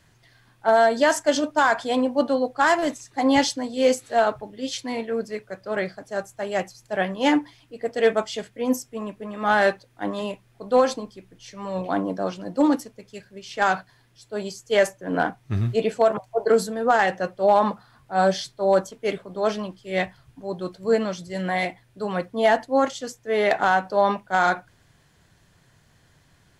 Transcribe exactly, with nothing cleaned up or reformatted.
Я скажу так, я не буду лукавить, конечно, есть публичные люди, которые хотят стоять в стороне и которые вообще в принципе не понимают, они художники, почему они должны думать о таких вещах, что естественно. Mm-hmm. И реформа подразумевает о том, что теперь художники будут вынуждены думать не о творчестве, а о том, как